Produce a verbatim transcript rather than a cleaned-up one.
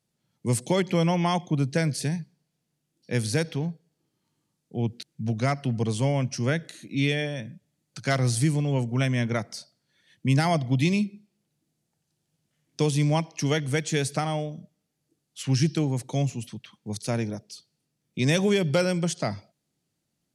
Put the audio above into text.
в който едно малко детенце е взето от богат, образован човек и е така развивано в големия град. Минават години, този млад човек вече е станал служител в консулството в Цариград. И неговия беден баща